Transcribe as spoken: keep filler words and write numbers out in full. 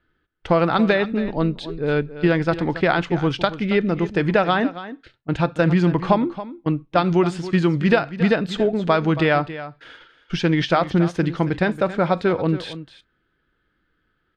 teuren Anwälten und äh, die dann gesagt haben, okay, Einspruch wurde stattgegeben, dann durfte er wieder rein und hat sein Visum bekommen und dann wurde das Visum wieder, wieder entzogen, weil wohl der zuständige Staatsminister die Kompetenz dafür hatte und